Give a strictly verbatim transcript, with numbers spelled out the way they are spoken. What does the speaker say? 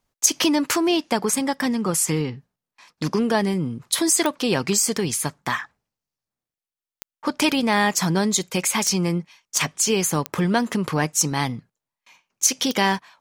치킨은 품이 있다고 생각하는 것을 누군가는 촌스럽게 여길 수도 있었다. 호텔이나 전원주택 사진은 잡지에서 볼 만큼 보았지만 치키가